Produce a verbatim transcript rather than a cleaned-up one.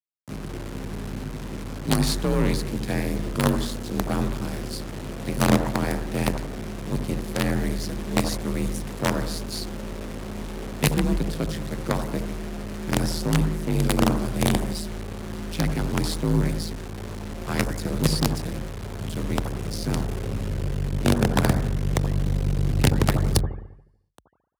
My stories contain ghosts and vampires, the unquiet dead, wicked fairies and mysteries forests. If you want a touch of the gothic and a slight feeling of unease, check out my stories, either to listen to or to read for yourself. Either way,